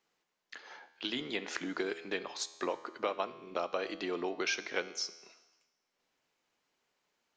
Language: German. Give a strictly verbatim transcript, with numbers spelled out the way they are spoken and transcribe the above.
Linienflüge in den Ostblock überwanden dabei ideologische Grenzen.